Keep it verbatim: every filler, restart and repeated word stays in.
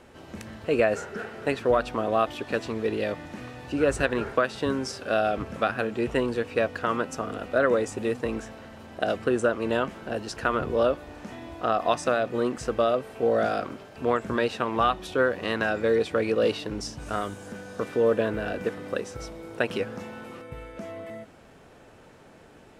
Hey guys, thanks for watching my lobster catching video. If you guys have any questions um, about how to do things, or if you have comments on uh, better ways to do things, uh, please let me know. Uh, just comment below. Uh, also I have links above for um, more information on lobster and uh, various regulations um, for Florida and uh, different places. Thank you.